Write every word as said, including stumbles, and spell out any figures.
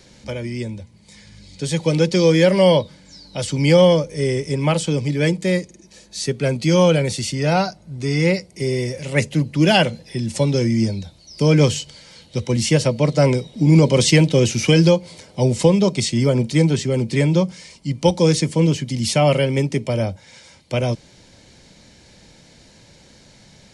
para vivienda. Entonces, cuando este gobierno asumió eh, en marzo de dos mil veinte, se planteó la necesidad de eh, reestructurar el fondo de vivienda. Todos los, los policías aportan un uno por ciento de su sueldo a un fondo que se iba nutriendo, se iba nutriendo, y poco de ese fondo se utilizaba realmente para... para